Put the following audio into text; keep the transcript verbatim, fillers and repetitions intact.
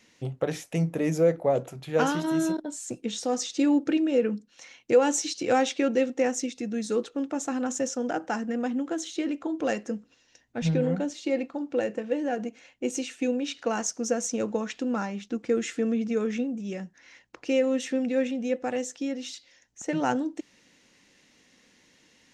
Parece que tem três ou é quatro. Tu já assistisse? Ah, sim, eu só assisti o primeiro. Eu assisti, eu acho que eu devo ter assistido os outros quando passava na sessão da tarde, né? Mas nunca assisti ele completo. Acho que eu nunca Uhum. assisti ele completo, é verdade. Esses filmes clássicos, assim, eu gosto mais do que os filmes de hoje em dia. Porque os filmes de hoje em dia parece que eles, sei lá, não